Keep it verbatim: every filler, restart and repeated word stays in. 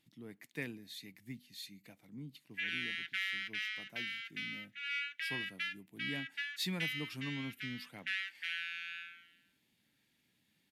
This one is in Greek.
τίτλο «Εκτέλεση, εκδίκηση, καθαρμή», κυκλοφορεί από τις εκδόσεις Πατάκη και είναι σε όλα τα βιβλιοπωλεία. Σήμερα φιλοξενούμενος του News Hub.